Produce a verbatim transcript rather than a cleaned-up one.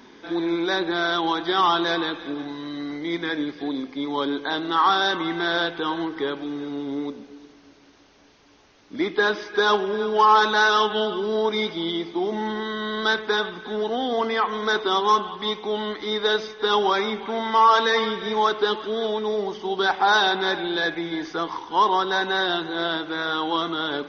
لها وجعل لكم من الفلك والأنعام ما تركبون لتستووا على ظهوره ثم تذكروا نعمة ربكم إذا استويتم عليه وتقولوا سبحان الذي سخر لنا هذا وما